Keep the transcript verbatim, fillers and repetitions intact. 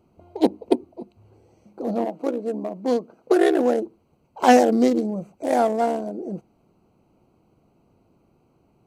Because I'm going to put it in my book. But anyway, I had a meeting with Al Line and